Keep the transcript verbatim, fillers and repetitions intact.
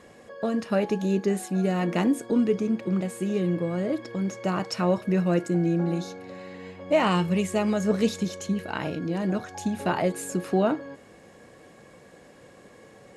Und heute geht es wieder ganz unbedingt um das Seelengold und da tauchen wir heute nämlich, ja, würde ich sagen mal so richtig tief ein, ja, noch tiefer als zuvor.